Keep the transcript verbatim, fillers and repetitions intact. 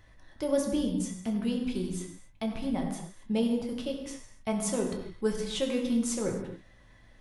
There was beans and green peas and peanuts made into cakes and served with sugarcane syrup.